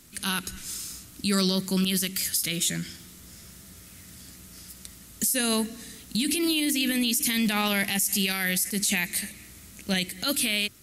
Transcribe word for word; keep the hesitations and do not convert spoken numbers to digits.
up your local music station. So you can use even these ten dollar S D Rs to check, like, okay,